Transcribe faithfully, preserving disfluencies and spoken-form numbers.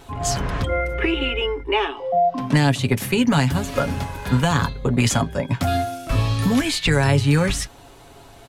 Preheating now. Now, if she could feed my husband, that would be something. Moisturize your skin.